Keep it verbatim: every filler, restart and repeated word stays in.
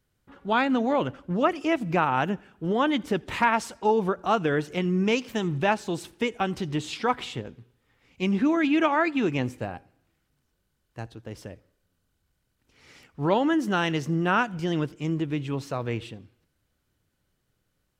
Why in the world? What if God wanted to pass over others and make them vessels fit unto destruction? And who are you to argue against that? That's what they say. Romans nine is not dealing with individual salvation.